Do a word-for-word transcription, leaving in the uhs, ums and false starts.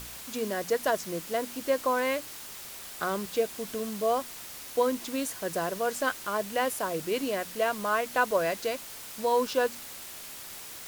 जिनाचे चांचणेंतल्यान कितें कळ्ळें? आमचें कुटूंब पंचवीस हजार वर्सां आदल्या सायबेरियांतल्या माल्टा बॉयाचें वंशज.